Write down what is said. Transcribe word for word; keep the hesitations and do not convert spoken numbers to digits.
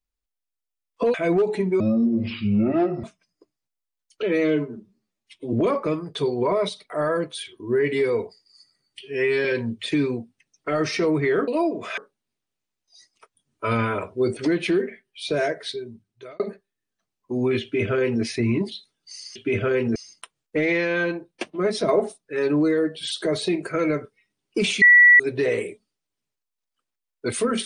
Oh, I welcome you and welcome to Lost Arts Radio and to our show here. Hello, uh, with Richard Sachs and Doug, who is behind the scenes, behind the and myself, and we're discussing kind of issues of the day. But first,